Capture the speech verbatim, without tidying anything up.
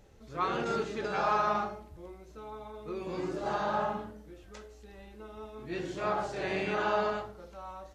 Sanskshita Punsam Punsam Vishvaksena Vishvaksena